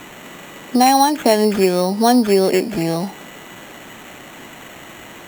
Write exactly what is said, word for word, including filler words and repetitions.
nine one seven zero one zero eight zero